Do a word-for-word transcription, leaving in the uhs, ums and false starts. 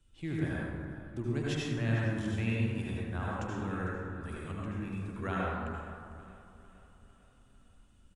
Hear them, the wretched man whose name he had now to learn lay underneath the ground.